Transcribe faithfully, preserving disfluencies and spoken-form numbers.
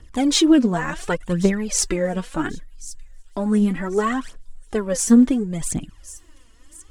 Then she would laugh like the very spirit of fun. Only in her laugh, there was something missing.